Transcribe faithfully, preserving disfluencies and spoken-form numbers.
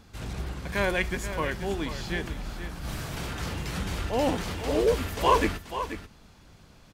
I kinda like this part. Holy shit. Oh, oh, fuck, fuck.